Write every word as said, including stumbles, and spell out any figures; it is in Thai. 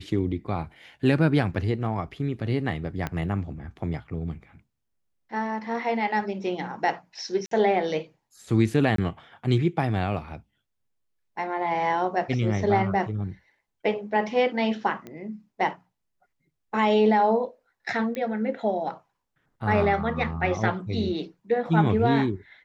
ชิลดีกว่าแล้วแบบอย่างประเทศนอกอ่ะพี่มีประเทศไหนแบบอยากแนะนำผมไหมผมอยากรู้เหมือนกันถ้าถ้าให้แนะนำจริงๆอ่ะแบบสวิตเซอร์แลนด์เลยสวิตเซอร์แลนด์เหรออันนี้พี่ไปมาแล้วเหรอครับไปมาแล้วแบบเป็นสวิตเซอร์แลยังไงบ้างนด์แบบครับที่นั่นเป็นประเทศในฝันแบบไปแล้วครั้งเดียวมันไม่พออะอ่ไปแล้วมันอยากาไปโอเคซ้ำอีกด้วยจริงเหรอพี่ความที่ว่า